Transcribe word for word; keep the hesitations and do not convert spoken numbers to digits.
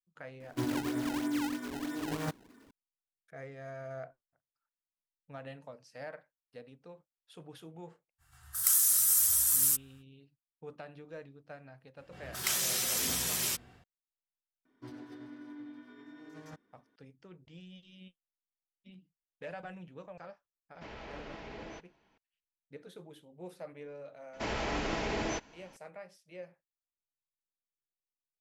Kayak kayak ngadain konser, jadi tuh subuh-subuh di hutan juga, di hutan. Nah, kita tuh kayak waktu itu di, di daerah Bandung juga kalau nggak salah. Hah, dia tuh subuh-subuh sambil uh, iya sunrise dia